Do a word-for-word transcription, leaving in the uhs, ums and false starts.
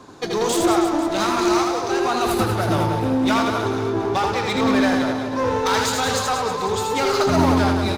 दूसरा जहाँ मजाक होता है वहाँ नफरत पैदा होती है। याद रखो, बातें दिलों में रह जाती है, आहिस्ता आहिस्ता वो दोस्तियाँ खत्म हो जाती हैं।